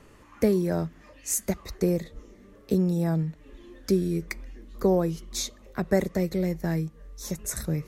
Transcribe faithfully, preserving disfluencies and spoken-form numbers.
deo, stepdir, eingion, dug, goech a berdaigleddau, lletchwith.